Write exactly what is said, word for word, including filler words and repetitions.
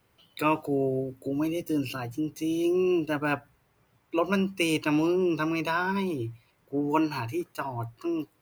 ก็กู กูไม่ได้ตื่นสายจริง ๆ แต่แบบรถมันติดอะมึง ทำไงได้ กูวนหาที่จอดตั้ง